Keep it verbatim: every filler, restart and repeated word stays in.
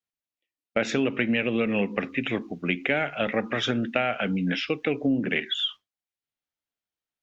Va ser la primera dona del Partit Republicà a representar a Minnesota al Congrés.